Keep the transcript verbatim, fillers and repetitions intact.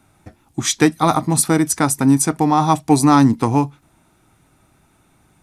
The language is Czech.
Už teď ale atmosférická stanice pomáhá v poznání toho,